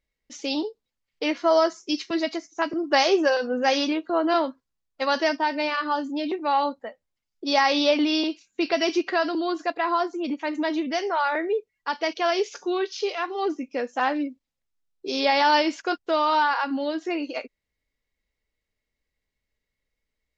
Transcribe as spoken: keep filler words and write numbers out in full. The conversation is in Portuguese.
Assim, ele falou assim, e, tipo, já tinha se passado uns dez anos. Aí ele falou, não, eu vou tentar ganhar a Rosinha de volta. E aí ele fica dedicando música pra Rosinha. Ele faz uma dívida enorme até que ela escute a música, sabe? E aí ela escutou a, a música.